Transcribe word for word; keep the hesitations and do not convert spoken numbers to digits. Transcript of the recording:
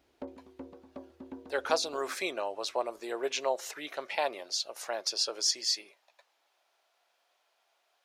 Their cousin Rufino was one of the original three companions of Francis of Assisi.